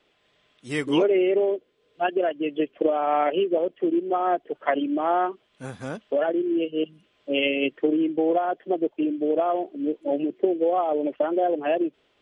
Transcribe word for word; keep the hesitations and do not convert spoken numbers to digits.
yego iyo rero bagerageje turahiga aho turima tukarima turarimye turimbura tumaze kwimbura umutungo wabo amafaranga yabo nkayari